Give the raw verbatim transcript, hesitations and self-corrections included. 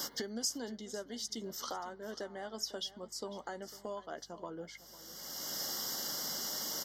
Wir müssen in dieser wichtigen Frage der Meeresverschmutzung eine Vorreiterrolle spielen.